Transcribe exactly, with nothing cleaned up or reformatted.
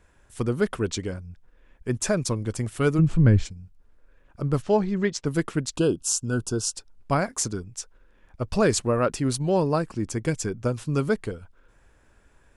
for the vicarage again, intent on getting further information, and before he reached the vicarage gates noticed, by accident, a place whereat he was more likely to get it than from the vicar.